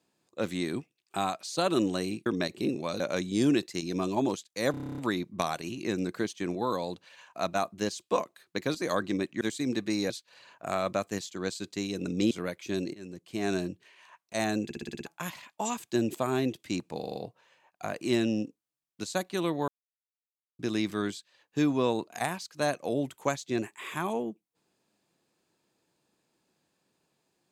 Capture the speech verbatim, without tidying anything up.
of you, uh, suddenly you're making was a unity among almost everybody in the Christian world about this book, because the argument, there seemed to be uh, about the historicity and the resurrection in the canon. And I often find people uh, in the secular world, believers, who will ask that old question, how